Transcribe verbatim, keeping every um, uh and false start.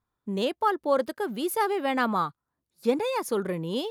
நேபாள் போறதுக்கு விசாவே வேணாமா? என்னய்யா சொல்ற நீ?